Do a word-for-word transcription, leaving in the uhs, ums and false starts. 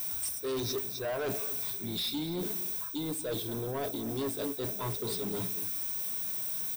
J'arrête de réfléchir, il s'agenouilla et mit sa tête entre ses mains.